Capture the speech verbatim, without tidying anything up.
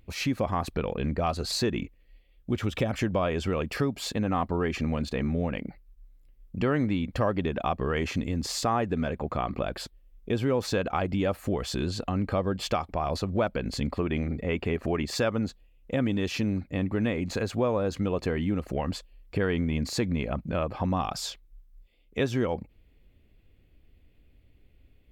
Shifa Hospital in Gaza City, which was captured by Israeli troops in an operation Wednesday morning. During the targeted operation inside the medical complex, Israel said I D F forces uncovered stockpiles of weapons, including A K forty-sevens, ammunition, and grenades, as well as military uniforms carrying the insignia of Hamas. Israel